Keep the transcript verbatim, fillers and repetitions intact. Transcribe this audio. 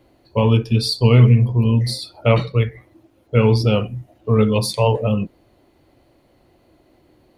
Quality soil includes Hapley, Felsen, Renasol and